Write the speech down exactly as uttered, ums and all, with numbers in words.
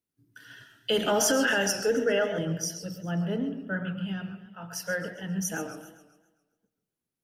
It also has good rail links with London, Birmingham, Oxford and the South.